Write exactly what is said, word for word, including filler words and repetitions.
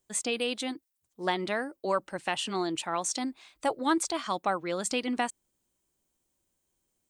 estate agent, lender, or professional in Charleston that wants to help our real estate investors